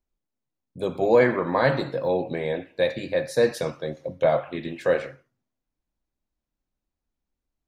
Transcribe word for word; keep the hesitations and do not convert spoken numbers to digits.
The boy reminded the old man that he had said something about hidden treasure.